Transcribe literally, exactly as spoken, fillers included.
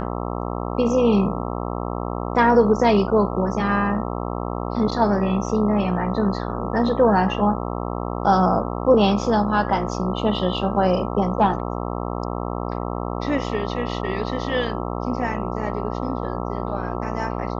毕竟大家都不在一个国家，很少的联系应该也蛮正常的。但是对我来说，呃，不联系的话，感情确实是会变淡。确实确实，尤其是听起来你在这个升学的阶段，大家还是